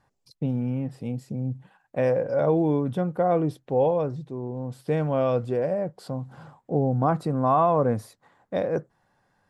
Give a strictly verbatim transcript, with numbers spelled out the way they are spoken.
Sim, sim, sim. É, é o Giancarlo Esposito, o Samuel Jackson, o Martin Lawrence.